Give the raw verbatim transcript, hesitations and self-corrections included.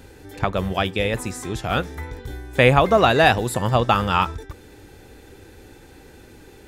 靠近胃嘅一節小腸，肥厚得嚟咧，好爽口彈牙。